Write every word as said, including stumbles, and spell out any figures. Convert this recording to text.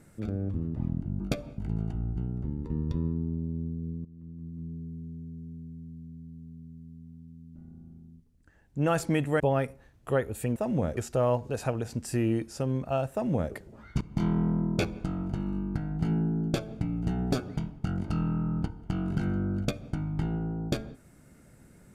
Nice mid-range bite, great with finger thumb work. Your style, let's have a listen to some uh, thumb work.